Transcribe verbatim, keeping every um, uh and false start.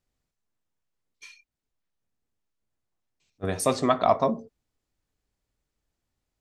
ما بيحصلش معاك اعطال؟